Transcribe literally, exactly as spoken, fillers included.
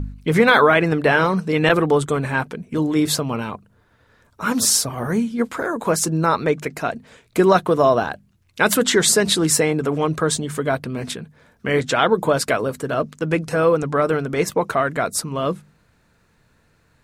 If you're not writing them down, the inevitable is going to happen. You'll leave someone out. I'm sorry, your prayer request did not make the cut. Good luck with all that. That's what you're essentially saying to the one person you forgot to mention. Mary's job request got lifted up. The big toe and the brother and the baseball card got some love.